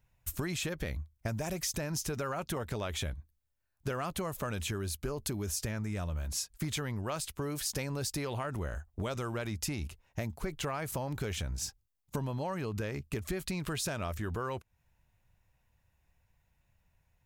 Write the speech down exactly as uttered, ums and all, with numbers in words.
free shipping, and that extends to their outdoor collection. Their outdoor furniture is built to withstand the elements, featuring rust-proof stainless steel hardware, weather-ready teak, and quick-dry foam cushions. For Memorial Day, get fifteen percent off your Burrow